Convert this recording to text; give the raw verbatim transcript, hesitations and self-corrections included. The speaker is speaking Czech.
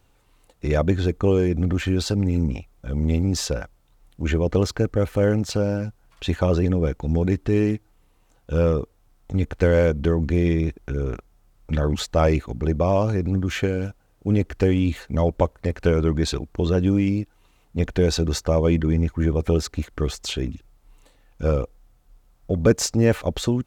Já bych řekl jednoduše, že se mění. Mění se uživatelské preference, přicházejí nové komodity, některé drogy narůstá jejich obliba jednoduše, u některých naopak některé drogy se upozaďují, některé se dostávají do jiných uživatelských prostředí. Obecně v absolutních